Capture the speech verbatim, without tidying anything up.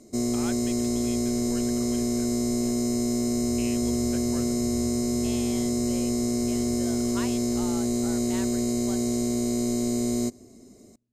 Odds make us believe that the Warriors are going to win in seven. And what was the second part of that? And they, and the highest odds are Mavericks plus